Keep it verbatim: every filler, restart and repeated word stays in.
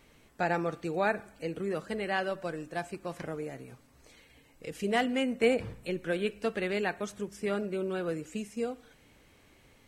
para amortiguar el ruido generado por el tráfico ferroviario. Eh, finalmente, el proyecto prevé la construcción de un nuevo edificio